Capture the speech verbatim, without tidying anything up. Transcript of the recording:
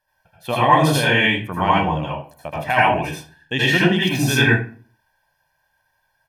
So I want to say, for my one though, about the Cowboys, they shouldn't be considered